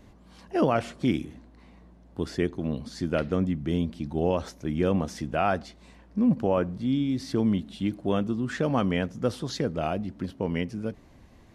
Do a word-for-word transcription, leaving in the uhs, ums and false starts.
Eu acho que você, como um cidadão de bem que gosta e ama a cidade, não pode se omitir quando do chamamento da sociedade, principalmente da